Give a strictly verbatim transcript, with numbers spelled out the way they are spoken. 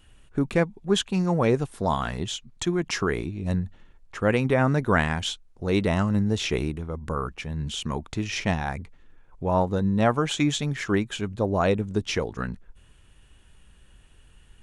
who kept whisking away the flies to a tree and, treading down the grass, lay down in the shade of a birch and smoked his shag, while the never-ceasing shrieks of delight of the children